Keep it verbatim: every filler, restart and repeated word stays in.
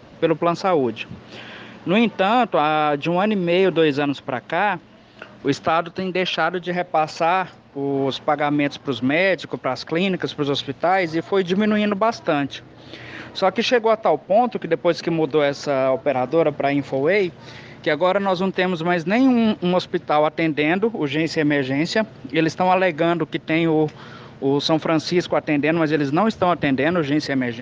pelo Plano Saúde. No entanto, há de um ano e meio, dois anos para cá, o Estado tem deixado de repassar os pagamentos para os médicos, para as clínicas, para os hospitais, e foi diminuindo bastante. Só que chegou a tal ponto que depois que mudou essa operadora para a Infoway, que agora nós não temos mais nenhum um hospital atendendo urgência e emergência. Eles estão alegando que tem o, o São Francisco atendendo, mas eles não estão atendendo urgência e emergência.